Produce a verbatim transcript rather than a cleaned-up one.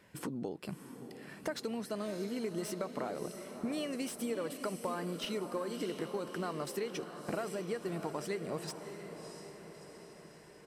футболке. Так что мы установили для себя правило – не инвестировать в компании, чьи руководители приходят к нам навстречу разодетыми по последней офисной